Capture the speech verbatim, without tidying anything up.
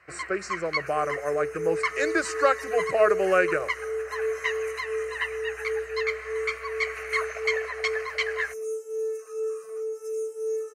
spaces on the bottom are like the most indestructible part of a Lego.